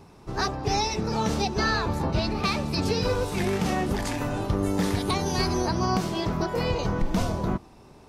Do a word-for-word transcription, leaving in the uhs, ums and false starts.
A big one that knobs, it has the juice. It has the juice. It has nothing but more beautiful thing.